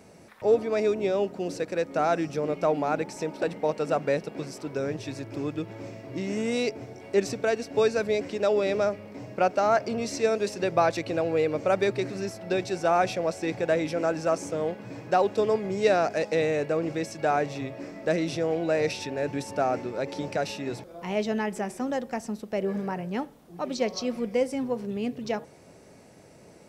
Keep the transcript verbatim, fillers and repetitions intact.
Houve uma reunião com o secretário, Jonathan Almada, que sempre está de portas abertas para os estudantes e tudo. E ele se predispôs a vir aqui na U E M A para estar iniciando esse debate aqui na U E M A, para ver o que, que os estudantes acham acerca da regionalização, da autonomia é, da universidade da região leste, né, do estado, aqui em Caxias. A regionalização da educação superior no Maranhão, objetivo o desenvolvimento de